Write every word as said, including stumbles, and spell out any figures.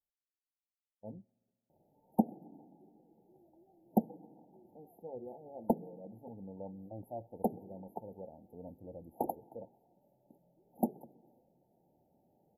Eh? È storia, eh, allora, diciamo che non l'ho mai fatto perché ci davano scuola quaranta durante l'ora di storia, però